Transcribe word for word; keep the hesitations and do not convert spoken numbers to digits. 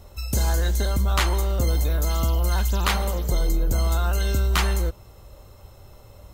Gotta tell my wood looking on like a hoe, so you know I live.